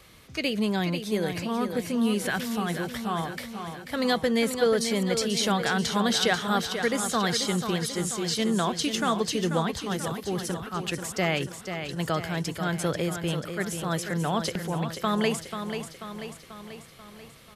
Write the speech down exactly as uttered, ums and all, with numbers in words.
Good evening, I'm Michaela Clark with the news at five o'clock. Coming up in this bulletin, the Taoiseach An Taoiseach have criticised Sinn Féin's decision not to travel to the White House for Saint Patrick's Day. Donegal County Council is being criticised for not informing families